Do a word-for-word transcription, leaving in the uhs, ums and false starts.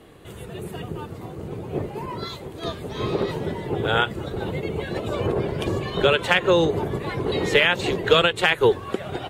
Uh, got to tackle, South, you've got to tackle.